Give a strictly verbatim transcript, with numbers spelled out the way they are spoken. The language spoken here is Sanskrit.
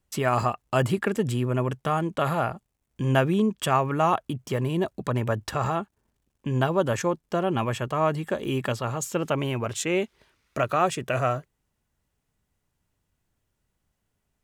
अस्याः अधिकृतजीवनवृत्तान्तः नवीन् चाव्ला इत्यनेन उपनिबद्धः, नवदशोत्तरनवशताधिकएकसहस्रतमे वर्षे प्रकाशितः।